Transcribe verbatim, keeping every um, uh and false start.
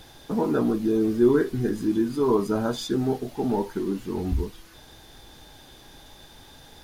naho na mugenzi we Ntezirizoza Hashim ukomoka i Bujumbura.